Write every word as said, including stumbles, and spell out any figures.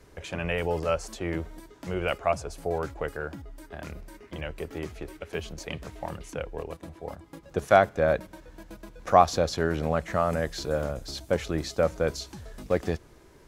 Enables us to move that process forward quicker and, you know, get the efficiency and performance that we're looking for. The fact that processors and electronics, uh, especially stuff that's like the